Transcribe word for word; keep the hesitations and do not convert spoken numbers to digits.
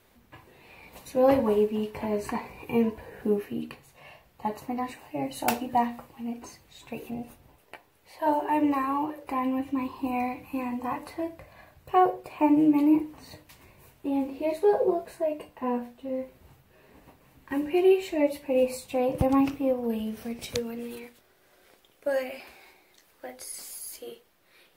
It's really wavy because and poofy because that's my natural hair. So I'll be back when it's straightened. So I'm now done with my hair, and that took about ten minutes. And here's what it looks like after. I'm pretty sure it's pretty straight. There might be a wave or two in there. But let's see.